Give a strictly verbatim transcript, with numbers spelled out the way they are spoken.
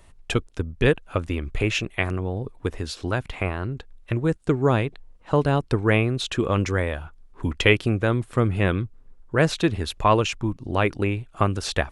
took the bit of the impatient animal with his left hand, and with the right held out the reins to Andrea, who, taking them from him, rested his polished boot lightly on the step.